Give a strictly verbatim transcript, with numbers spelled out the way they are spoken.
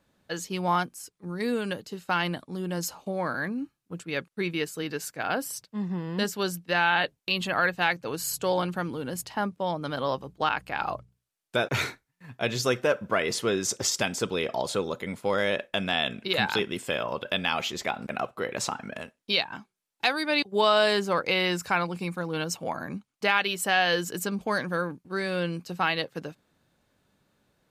as he wants Rune to find Luna's horn, which we have previously discussed. Mm-hmm. This was that ancient artifact that was stolen from Luna's temple in the middle of a blackout. That I just like that Bryce was ostensibly also looking for it and then yeah. completely failed, and now she's gotten an upgrade assignment. Yeah. Everybody was or is kind of looking for Luna's horn. Daddy says it's important for Rune to find it for the